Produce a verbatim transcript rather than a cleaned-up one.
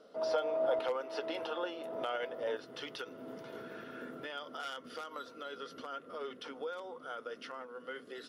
coincidentally known as Tootin. Now, um, farmers know this plant oh too well. Uh, they try and remove their